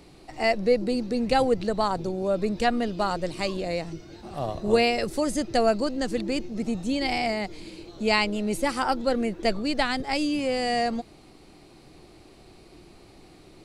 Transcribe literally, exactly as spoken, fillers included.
بنجود لبعض وبنكمل بعض الحقيقه يعني. آه وفرصه تواجدنا في البيت بتدينا يعني مساحه اكبر من التجويد عن اي